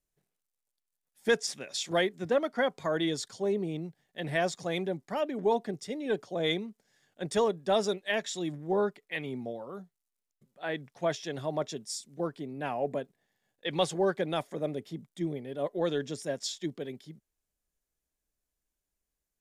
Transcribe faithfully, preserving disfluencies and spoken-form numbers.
fits this, right? The Democrat Party is claiming and has claimed and probably will continue to claim until it doesn't actually work anymore. I'd question how much it's working now, but it must work enough for them to keep doing it, or they're just that stupid and keep